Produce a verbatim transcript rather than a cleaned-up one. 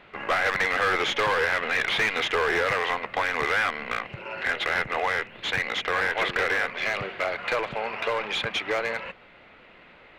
I haven't even heard of the story. I haven't seen the story yet. I was on the plane with them, uh, hence I had no way of seeing the story. I just got in. Handled by telephone, call, and you since you got in?